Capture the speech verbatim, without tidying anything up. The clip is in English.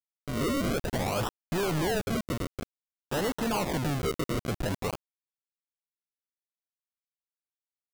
But it can also be the